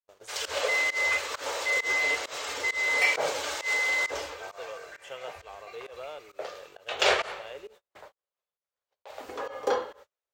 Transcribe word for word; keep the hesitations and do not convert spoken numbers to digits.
تشغل في العربية بقى الأغاني بصوت عالي.